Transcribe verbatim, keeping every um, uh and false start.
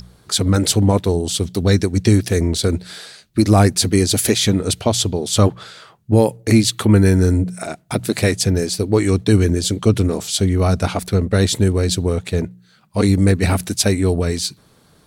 some mental models of the way that we do things, and we'd like to be as efficient as possible. So what he's coming in and uh, advocating is that what you're doing isn't good enough. So you either have to embrace new ways of working, or you maybe have to take your ways